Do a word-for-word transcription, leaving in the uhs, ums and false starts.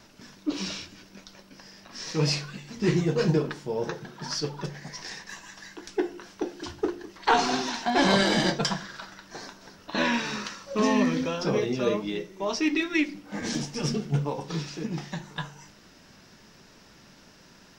What do you do your note for? So... Oh my god, Tony, like, what's he doing? He doesn't know.